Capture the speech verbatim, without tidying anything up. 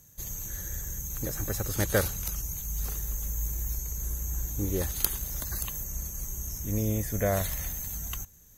nggak sampai seratus meter. Ini dia, ini sudah